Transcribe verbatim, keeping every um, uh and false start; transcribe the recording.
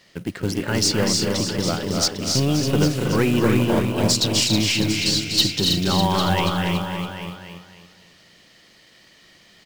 but because the A C L in particular is keen for the freedom of institutions to deny